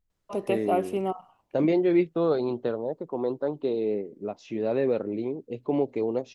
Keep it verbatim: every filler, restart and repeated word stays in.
apetece al Este, final. también yo he visto en internet que comentan que la ciudad de Berlín es como que una